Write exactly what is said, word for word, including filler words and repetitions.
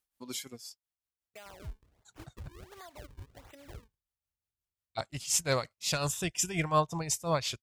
Buluşuruz. Ya ikisi de bak. Şanslı ikisi de yirmi altı Mayıs'ta başladı.